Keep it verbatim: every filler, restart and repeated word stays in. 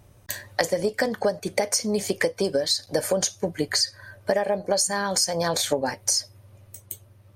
Es dediquen quantitats significatives de fons públics per a reemplaçar els senyals robats.